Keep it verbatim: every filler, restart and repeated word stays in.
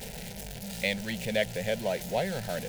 and reconnect the headlight wire harness.